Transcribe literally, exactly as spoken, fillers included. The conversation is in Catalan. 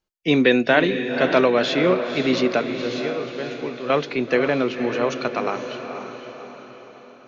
Inventari, catalogació i digitalització dels béns culturals que integren els museus catalans.